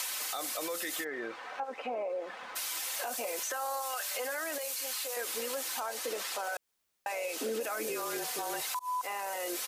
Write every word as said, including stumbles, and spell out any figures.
I'm I'm okay curious. Okay. Okay, so in our relationship, we was toxic as fuck. Like, we would argue over the smallest and